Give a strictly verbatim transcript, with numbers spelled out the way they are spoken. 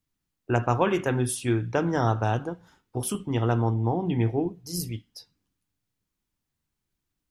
La parole est à Monsieur Damien Abad, pour soutenir l'amendement numéro dix-huit.